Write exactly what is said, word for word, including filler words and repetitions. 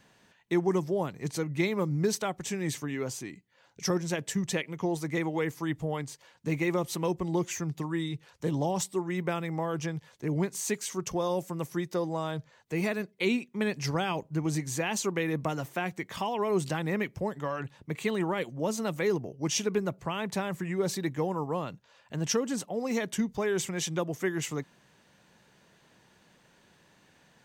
it would have won. It's a game of missed opportunities for U S C. The Trojans had two technicals that gave away free points. They gave up some open looks from three. They lost the rebounding margin. They went six for twelve from the free throw line. They had an eight-minute drought that was exacerbated by the fact that Colorado's dynamic point guard, McKinley Wright, wasn't available, which should have been the prime time for U S C to go on a run. And the Trojans only had two players finish in double figures for the